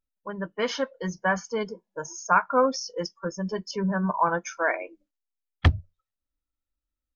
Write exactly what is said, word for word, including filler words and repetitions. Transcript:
When the bishop is bested, the sakos is presented to him on a tray.